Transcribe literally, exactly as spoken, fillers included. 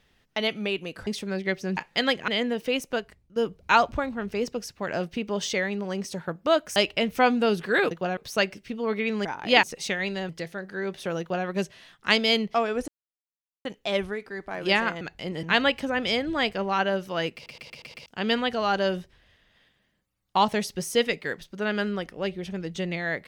And it made me clicks from those groups. And, and like in the Facebook, the outpouring from Facebook support of people sharing the links to her books, like, and from those groups, like whatever, it's like people were getting like, yeah, sharing them different groups or like whatever. Cause I'm in, oh, it was in every group I was yeah, in. And, and I'm like, cause I'm in like a lot of like, I'm in like a lot of author specific groups, but then I'm in like, like you were talking the generic